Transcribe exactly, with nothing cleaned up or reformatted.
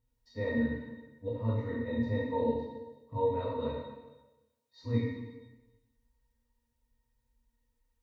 Standard, one hundred ten volt, home outlet. Sleep.